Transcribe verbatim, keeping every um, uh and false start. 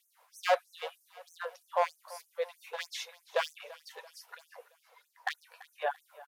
Suddenly, Vincent Fox made a flashing dive to the sky. Yeah, yeah.